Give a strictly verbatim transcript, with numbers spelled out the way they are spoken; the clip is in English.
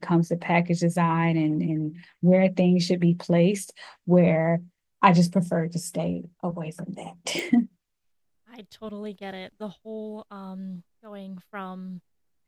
comes to package design and, and where things should be placed, where I just prefer to stay away from that. I totally get it. The whole um, going from